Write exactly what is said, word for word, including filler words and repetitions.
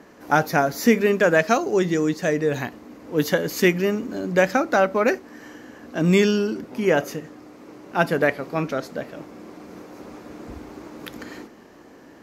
আচ্ছা সি গ্রিনটা দেখাও, ওই যে ওই সাইডের, হ্যাঁ ওই সি গ্রিন দেখাও, তারপরে নীল কি আছে, আচ্ছা দেখাও কন্ট্রাস্ট দেখাও।